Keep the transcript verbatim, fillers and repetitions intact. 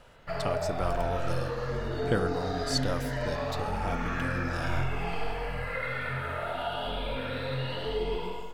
Talks about all of the paranormal stuff that uh, happened during that.